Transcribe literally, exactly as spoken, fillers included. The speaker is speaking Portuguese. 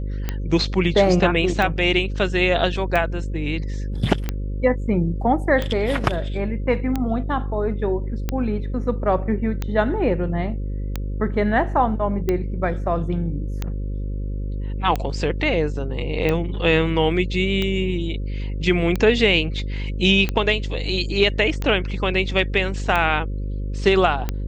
dos políticos Tem, também amiga. saberem fazer as jogadas deles. E assim, com certeza, ele teve muito apoio de outros políticos do próprio Rio de Janeiro, né? Porque não é só o nome dele que vai sozinho nisso. Não, com certeza, né? É um, é um nome de, de muita gente. E, quando a gente, e, e é até estranho, porque quando a gente vai pensar, sei lá,